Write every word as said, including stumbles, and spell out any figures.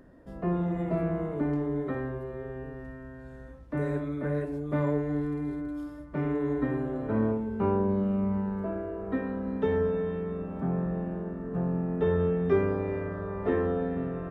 đêm mênh mông.